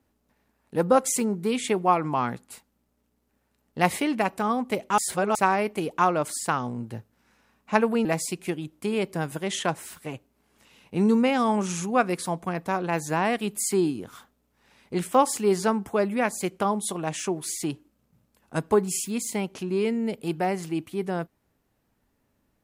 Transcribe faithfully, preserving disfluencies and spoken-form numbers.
Le Boxing Day chez Walmart. La file d'attente est out of sight et out of sound. Halloween, la sécurité est un vrai chat frais. Il nous met en joue avec son pointeur laser et tire. Il force les hommes poilus à s'étendre sur la chaussée. Un policier s'incline et baise les pieds d'un